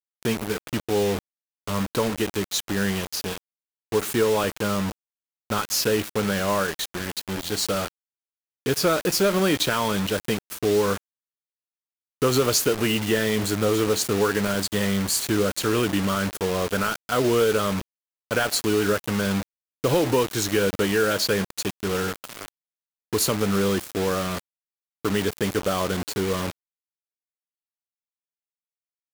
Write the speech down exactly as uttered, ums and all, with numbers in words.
think that people um, don't get to experience it or feel like um, not safe when they are experiencing it. It's just a, it's a, it's definitely a challenge, I think, for those of us that lead games and those of us that organize games to uh, to really be mindful of. And I, I would, um, I'd absolutely recommend, the whole book is good, but your essay in particular was something really for uh, for me to think about and to um,